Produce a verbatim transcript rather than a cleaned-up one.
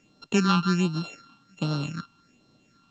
Quel individu? Rien.